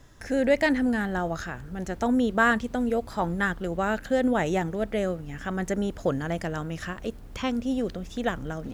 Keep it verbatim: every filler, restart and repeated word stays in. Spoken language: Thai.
คือด้วยการทำงานเราอะค่ะมันจะต้องมีบ้างที่ต้องยกของหนักหรือว่าเคลื่อนไหวอย่างรวดเร็วอย่างเงี้ยค่ะมันจะมีผลอะไรกับเราไหมคะไอ้แท่งที่อยู่ตรงที่หลังเราเนี่ย